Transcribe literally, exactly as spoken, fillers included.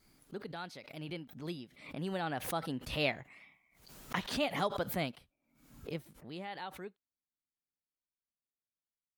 Luka Doncic, and he didn't leave, and he went on a fucking tear. I can't help but think, if we had Al Farouq